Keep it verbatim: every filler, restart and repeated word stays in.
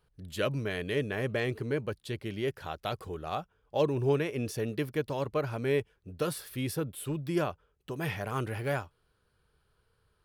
जब मैंने नए बैंक में बच्चे के लिए खाता खोला और उन्होंने इन्सेंटिव के तौर पर हमें दस फीसद सूद दिया तो मैं हैरान रह गया।